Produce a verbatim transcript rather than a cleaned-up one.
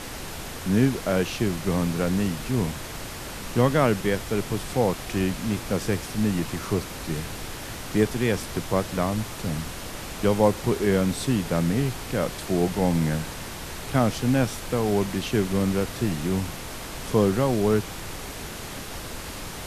Nu är tjugohundranio. Jag arbetade på ett fartyg nittonhundrasextionio till sjuttio. Det reste på Atlanten. Jag var på ön Sydamerika två gånger. Kanske nästa år blir tjugohundratio. Förra året